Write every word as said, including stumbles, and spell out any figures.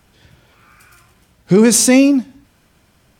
Who has seen?